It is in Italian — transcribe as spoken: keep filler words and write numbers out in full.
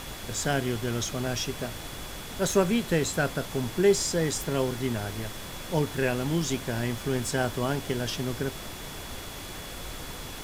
anniversario della sua nascita, la sua vita è stata complessa e straordinaria. Oltre alla musica ha influenzato anche la scenografia.